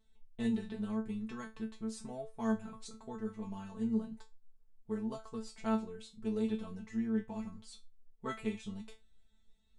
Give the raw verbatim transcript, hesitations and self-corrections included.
ended in our being directed to a small farmhouse a quarter of a mile inland, where luckless travellers, belated on the dreary bottoms, were occasionally